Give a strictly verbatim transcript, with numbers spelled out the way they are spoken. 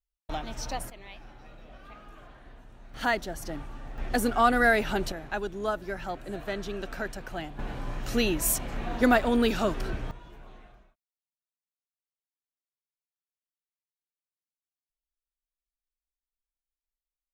Hold on. It's Justin, right? Okay. Hi, Justin. As an honorary hunter, I would love your help in avenging the Kurta clan. Please, you're my only hope.